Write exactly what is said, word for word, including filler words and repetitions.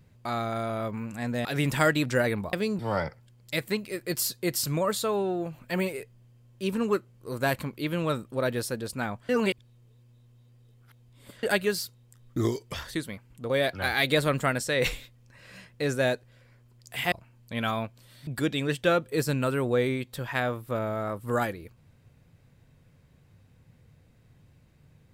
um, and then the entirety of Dragon Ball. I think, right. I think it's it's more so. I mean, even with that, even with what I just said just now, I guess. Excuse me. The way I, no. I guess what I'm trying to say is that, you know, good English dub is another way to have uh, variety.